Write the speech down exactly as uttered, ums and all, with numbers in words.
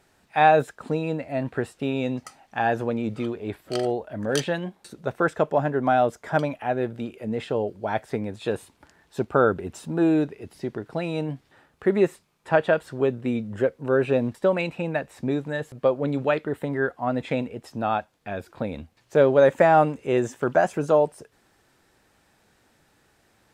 as clean and pristine as when you do a full immersion. The first couple hundred miles coming out of the initial waxing is just superb. It's smooth, it's super clean. Previous touch-ups with the drip version still maintain that smoothness, but when you wipe your finger on the chain, it's not as clean. So what I found is for best results,